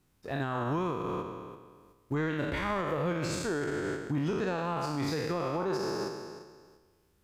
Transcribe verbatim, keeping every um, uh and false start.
and our world, where in the power of the Holy Spirit, we look at our lives and we say, God, what is it?